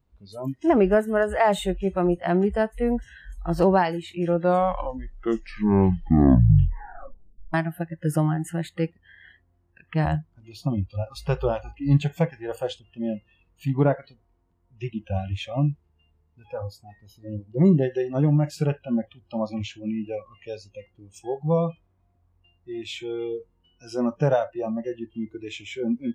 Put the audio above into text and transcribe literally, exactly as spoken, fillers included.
Közöm. Nem igaz, mert az első kép, amit említettünk, az ovális iroda, amit te csináltál. Már a fekete zománc festék kell. Hát ezt nem én találtam, azt te találtad ki. Én csak feketére festettem ilyen figurákat digitálisan, de te használtad ezt. De mindegy, de én nagyon megszerettem, meg tudtam azonosulni így a, a kezdetektől fogva, és ö, ezen a terápián, meg együttműködés és ön, ön